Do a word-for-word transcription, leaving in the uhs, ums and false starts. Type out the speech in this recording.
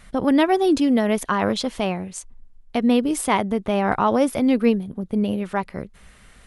But whenever they do notice Irish affairs, it may be said that they are always in agreement with the native record.